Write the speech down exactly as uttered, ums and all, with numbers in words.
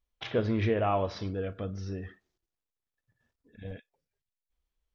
Em geral, assim, daria pra dizer.